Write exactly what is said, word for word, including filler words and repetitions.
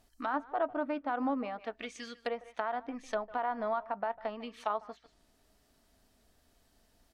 Mas para aproveitar o momento é preciso prestar atenção para não acabar caindo em falsas